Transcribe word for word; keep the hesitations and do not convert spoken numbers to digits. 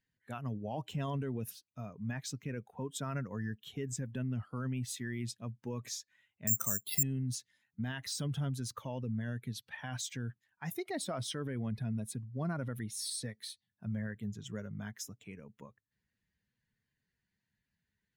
gotten a wall calendar with uh, Max Lucado quotes on it, or your kids have done the Hermie series of books and cartoons. Max sometimes is called America's pastor. I think I saw a survey one time that said one out of every six Americans has read a Max Lucado book.